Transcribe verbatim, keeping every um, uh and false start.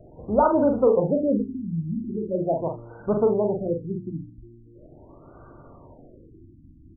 Я mówię tutaj o zwykłej wykonywacji, bo to innego to jest